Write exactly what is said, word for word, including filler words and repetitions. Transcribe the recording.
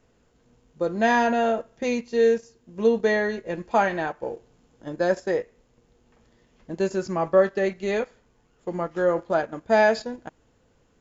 banana, peaches, blueberry, and pineapple. And that's it. And this is my birthday gift for my girl Platinum Passion.